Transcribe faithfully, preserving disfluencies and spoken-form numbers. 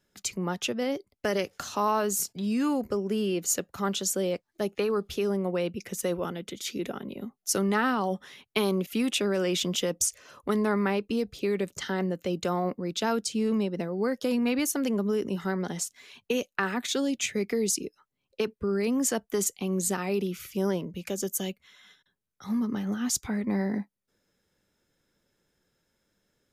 too much of it, but it caused you believe subconsciously like they were peeling away because they wanted to cheat on you. So now in future relationships, when there might be a period of time that they don't reach out to you, maybe they're working, maybe it's something completely harmless, it actually triggers you. It brings up this anxiety feeling because it's like, oh, but my last partner